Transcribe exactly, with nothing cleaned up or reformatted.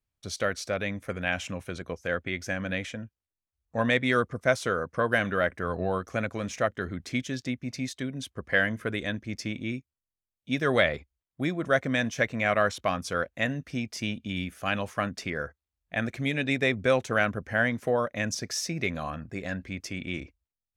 to start studying for the National Physical Therapy examination. Or maybe you're a professor, a program director, or clinical instructor who teaches D P T students preparing for the N P T E. Either way, we would recommend checking out our sponsor, N P T E Final Frontier, and the community they've built around preparing for and succeeding on the N P T E.